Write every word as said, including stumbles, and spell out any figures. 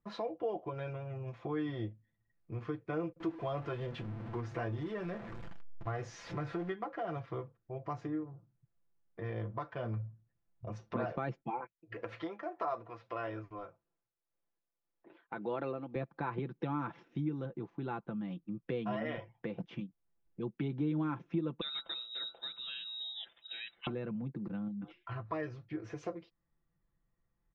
só um pouco, né? Não, não foi, não foi tanto quanto a gente gostaria, né? Mas, mas foi bem bacana, foi um passeio é, bacana. As Mas pra... faz parte. Eu fiquei encantado com as praias lá. Agora lá no Beto Carreiro tem uma fila, eu fui lá também, em Ah, Penha, é? pertinho. Eu peguei uma fila, a fila era muito grande. Rapaz, o pior- você sabe que